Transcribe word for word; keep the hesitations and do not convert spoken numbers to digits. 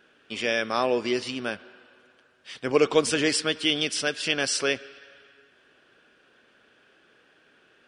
že málo věříme, nebo dokonce, že jsme ti nic nepřinesli.